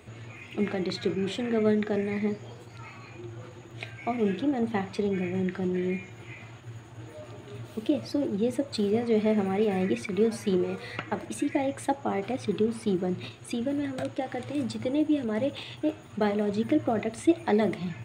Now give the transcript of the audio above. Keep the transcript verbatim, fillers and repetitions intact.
उनका distribution govern करना है और उनकी मैन्युफैक्चरिंग गवर्न करनी है। ओके okay, सो so ये सब चीज़ें जो है हमारी आएंगी शेड्यूल सी में। अब इसी का एक सब पार्ट है शेड्यूल सी वन। सी वन में हम लोग क्या करते हैं, जितने भी हमारे बायोलॉजिकल प्रोडक्ट से अलग हैं,